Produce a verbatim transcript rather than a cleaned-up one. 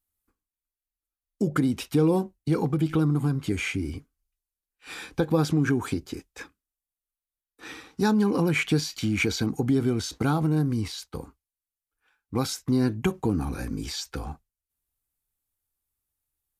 Ukrýt tělo je obvykle mnohem těžší. Tak vás můžou chytit. Já měl ale štěstí, že jsem objevil správné místo. Vlastně dokonalé místo.